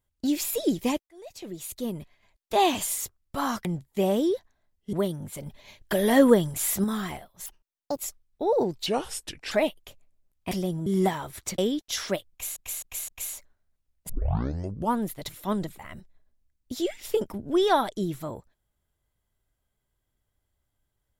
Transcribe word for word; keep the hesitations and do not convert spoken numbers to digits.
You see their glittery skin, their spark, and they wings and glowing smiles. It's all just a trick. Edling love to play tricks. The ones that are fond of them. You think we are evil.